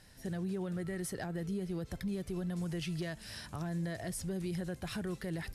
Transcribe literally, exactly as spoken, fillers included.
الثانوية والمدارس الإعدادية والتقنية والنموذجية عن أسباب هذا التحرك